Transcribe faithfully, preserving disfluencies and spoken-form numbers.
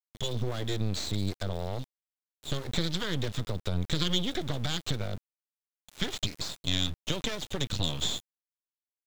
people who I didn't see at all. So, because it's very difficult then. Because, I mean, you could go back to the fifties. Yeah. Joe Cat's pretty close.